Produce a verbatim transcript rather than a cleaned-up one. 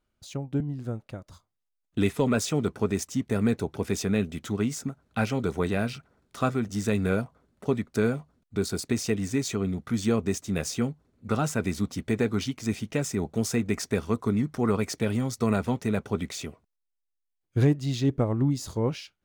deux mille vingt-quatre. Les formations de Prodesti permettent aux professionnels du tourisme, agents de voyage, travel designers, producteurs, de se spécialiser sur une ou plusieurs destinations, grâce à des outils pédagogiques efficaces et aux conseils d'experts reconnus pour leur expérience dans la vente et la production. Rédigé par Louis Roche,